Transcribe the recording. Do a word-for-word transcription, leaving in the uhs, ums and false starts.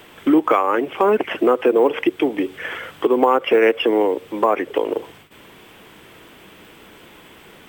Luka Einfalt na tenorski tubi. Po domače rečemo baritonu.